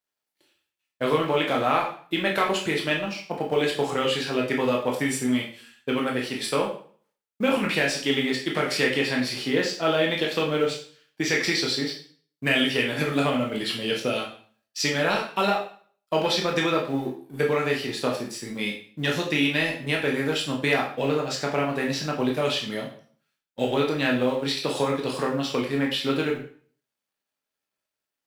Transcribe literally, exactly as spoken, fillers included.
Εγώ είμαι πολύ καλά. Είμαι κάπως πιεσμένος από πολλές υποχρεώσεις, αλλά τίποτα από αυτή τη στιγμή δεν μπορώ να διαχειριστώ. Με έχουν πιάσει και λίγες υπαρξιακές ανησυχίες, αλλά είναι και αυτό μέρος της εξίσωσης. Ναι, αλήθεια είναι, δεν προλάβαμε να μιλήσουμε γι' αυτά σήμερα, αλλά όπως είπα, τίποτα που δεν μπορώ να διαχειριστώ αυτή τη στιγμή. Νιώθω ότι είναι μια περίοδος στην οποία όλα τα βασικά πράγματα είναι σε ένα πολύ καλό σημείο. Οπότε το μυαλό βρίσκει το χώρο και το χρόνο να ασχοληθεί με υψηλότερο